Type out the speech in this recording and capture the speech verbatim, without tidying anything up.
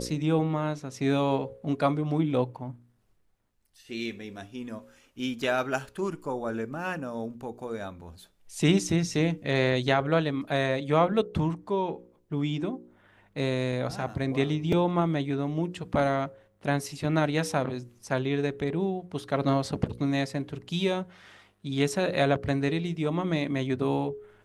idiomas, ha sido un cambio muy loco. Sí, me imagino. ¿Y ya hablas turco o alemán o un poco de ambos? Sí, sí, sí. Eh, ya hablo alem- eh, yo hablo turco fluido. Eh, o sea, Ah, aprendí el wow. idioma, me ayudó mucho para transicionar, ya sabes, salir de Perú, buscar nuevas oportunidades en Turquía. Y esa, al aprender el idioma me, me ayudó